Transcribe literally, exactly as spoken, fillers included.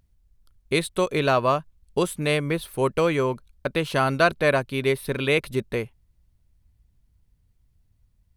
ਇਸ ਤੋਂ ਇਲਾਵਾ, ਉਸ ਨੇ ਮਿਸ ਫੋਟੋ ਯੋਗ ਅਤੇ ਸ਼ਾਨਦਾਰ ਤੈਰਾਕੀ ਦੇ ਸਿਰਲੇਖ ਜਿੱਤੇ।